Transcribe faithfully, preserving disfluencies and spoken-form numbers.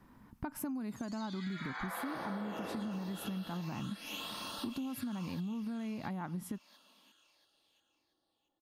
Pak se mu rychle dala dudlík do pusy, aby mi to všechno nevyslinkal ven. U toho jsme na něj mluvili a já vysvětlila,